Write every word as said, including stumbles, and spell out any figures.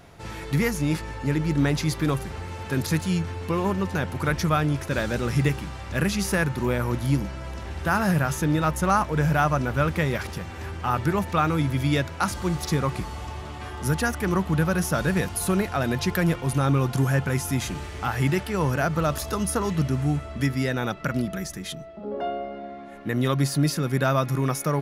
Dvě z nich měly být menší spin-offy. Ten třetí plnohodnotné pokračování, které vedl Hideki, režisér druhého dílu. Tahle hra se měla celá odehrávat na velké jachtě a bylo v plánu ji vyvíjet aspoň tři roky. Začátkem roku devadesát devět Sony ale nečekaně oznámilo druhé PlayStation a Hidekiho hra byla přitom celou tu dobu vyvíjena na první PlayStation. Nemělo by smysl vydávat hru na starou